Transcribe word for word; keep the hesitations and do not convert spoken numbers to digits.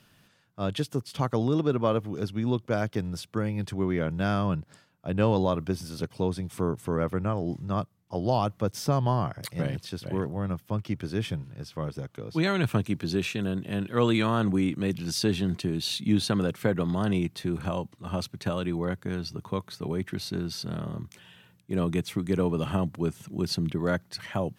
Uh, just let's talk a little bit about it as we look back in the spring into where we are now. And I know a lot of businesses are closing for forever. Not a, not a lot, but some are. And right, it's just right. we're we're in a funky position as far as that goes. We are in a funky position. And, and early on, we made the decision to use some of that federal money to help the hospitality workers, the cooks, the waitresses, um, you know, get through, get over the hump with, with some direct help